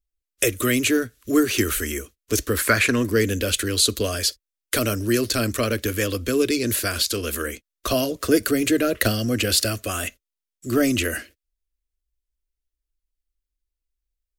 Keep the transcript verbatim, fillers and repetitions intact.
At Grainger, we're here for you with professional-grade industrial supplies. Count on real-time product availability and fast delivery. Call, click Grainger dot com, or just stop by. Grainger.